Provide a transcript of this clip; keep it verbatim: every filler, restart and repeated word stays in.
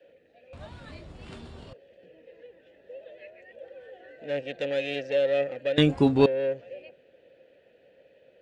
Nah, kita lagi ziarah apa nih kubur